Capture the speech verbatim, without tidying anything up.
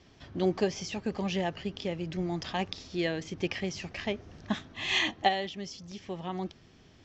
Donc euh, c'est sûr que quand j'ai appris qu'il y avait Doom Mantra qui euh, s'était créé sur Cré, euh, je me suis dit il faut vraiment